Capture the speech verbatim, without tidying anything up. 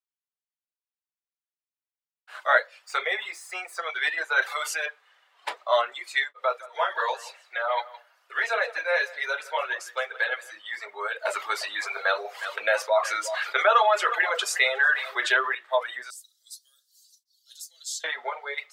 Alright, so maybe you've seen some of the videos that I posted on YouTube about the wine barrels. Now, the reason I did that is because I just wanted to explain the benefits of using wood as opposed to using the metal finesse boxes. The metal ones are pretty much a standard, which everybody probably uses. I just want to show you one way